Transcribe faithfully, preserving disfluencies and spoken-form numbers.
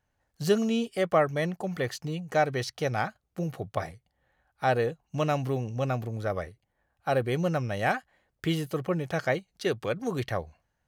जोंनि apartment कम्प्लेक्सनि garbage केनआ बुंफब्बाय आरो मोनामब्रुं-मोनामब्रुं जाबाय आरो बे मोनामनाया भिजिटरफोरनि थाखाय जोबोद मुगैथाव!